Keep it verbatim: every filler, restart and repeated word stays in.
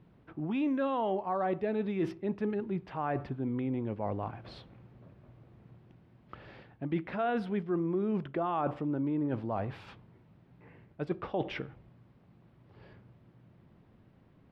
we know our identity is intimately tied to the meaning of our lives. And because we've removed God from the meaning of life, as a culture,